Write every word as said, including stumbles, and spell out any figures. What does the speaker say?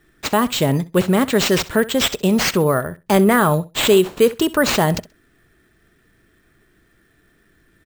satisfaction with mattresses purchased in-store. And now, save fifty percent